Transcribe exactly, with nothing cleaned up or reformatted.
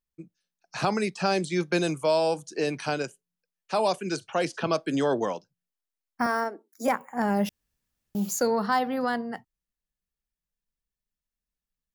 how many times you've been involved in kind of, how often does price come up in your world? Um, yeah. Uh, so hi, everyone.